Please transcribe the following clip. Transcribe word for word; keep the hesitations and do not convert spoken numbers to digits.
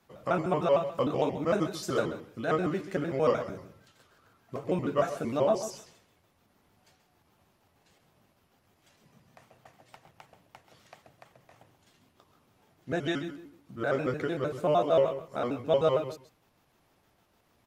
ماذا تستعمل؟ الآن نريد كلمة واحدة، نقوم بالبحث النص نجد بأن كلمة فاضل عن فضل